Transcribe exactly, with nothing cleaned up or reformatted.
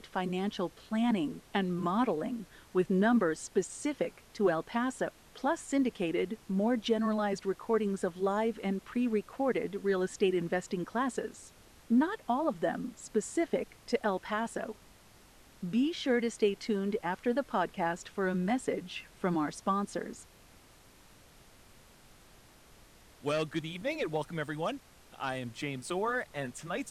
financial planning and modeling with numbers specific to El Paso, plus syndicated, more generalized recordings of live and pre-recorded real estate investing classes, not all of them specific to El Paso. Be sure to stay tuned after the podcast for a message from our sponsors. Well, good evening and welcome everyone. I am James Orr, and tonight's